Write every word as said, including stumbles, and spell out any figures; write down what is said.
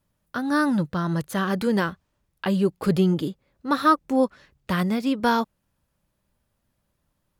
ꯑꯉꯥꯡ ꯅꯨꯄꯥꯃꯆꯥ ꯑꯗꯨꯅ ꯑꯌꯨꯛ ꯈꯨꯗꯤꯡꯒꯤ ꯃꯍꯥꯛꯄꯨ ꯇꯥꯟꯅꯔꯤꯕ